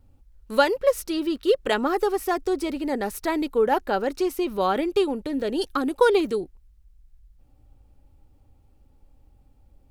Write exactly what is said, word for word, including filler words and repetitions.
One plus టీవీకి ప్రమాదవశాత్తు జరిగిన నష్టాన్ని కూడా కవర్ చేసే వారంటీ ఉంటుందని అనుకోలేదు.